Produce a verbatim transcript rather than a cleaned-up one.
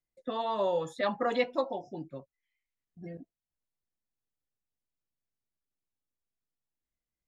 esto sea un proyecto conjunto.